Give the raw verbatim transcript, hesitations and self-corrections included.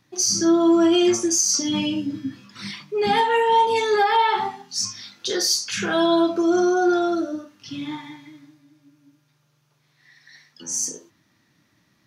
It's always the same, never any laughs, just trouble again. So